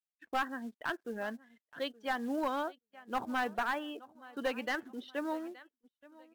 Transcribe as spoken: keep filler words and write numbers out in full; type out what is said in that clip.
Sprachnachricht anzuhören, trägt ja nur nochmal bei zu der gedämpften Stimmung